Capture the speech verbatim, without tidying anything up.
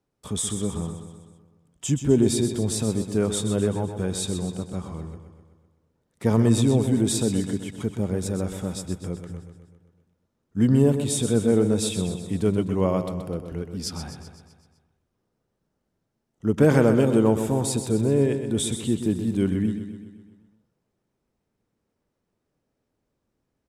Notre souverain, tu peux laisser ton serviteur s'en aller en paix selon ta parole. Car mes yeux ont vu le salut que tu préparais à la face des peuples. Lumière qui se révèle aux nations et donne gloire à ton peuple, Israël. Le père et la mère de l'enfant s'étonnaient de ce qui était dit de lui.